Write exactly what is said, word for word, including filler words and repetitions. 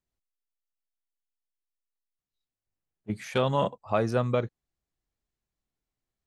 Peki şu an o Heisenberg